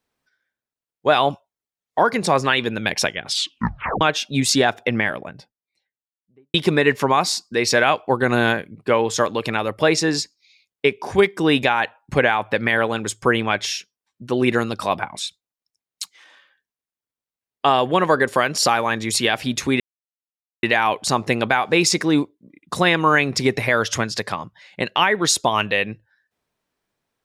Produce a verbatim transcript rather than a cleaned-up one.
Well, Arkansas is not even in the mix, I guess. Much U C F and Maryland. They decommitted from us. They said, oh, we're going to go start looking at other places. It quickly got put out that Maryland was pretty much the leader in the clubhouse. Uh, one of our good friends, Sidelines U C F, he tweeted out something about basically clamoring to get the Harris twins to come. And I responded,